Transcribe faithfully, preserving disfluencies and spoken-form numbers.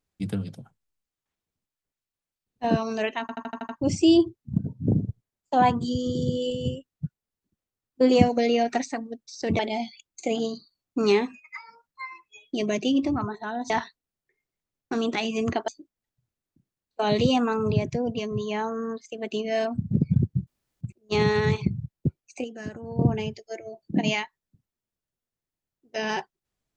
gitu gitu. Uh, menurut aku, aku sih selagi beliau-beliau tersebut sudah ada istrinya, ya berarti itu nggak masalah sih meminta izin ke, kecuali emang dia tuh diam-diam tiba-tiba punya istri baru, nah itu baru kayak nggak